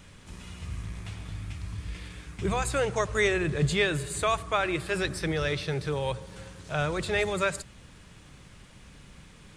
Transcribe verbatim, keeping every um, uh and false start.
We've also incorporated Agea's soft body physics simulation tool, uh, which enables us to